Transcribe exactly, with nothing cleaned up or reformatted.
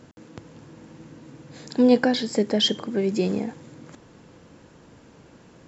мне кажется это ошибка поведения